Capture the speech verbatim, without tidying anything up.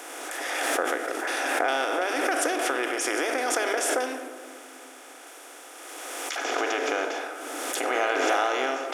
Perfect. Uh, I think that's it for V P Cs. Anything else I missed then? I think we did good. I think we added value.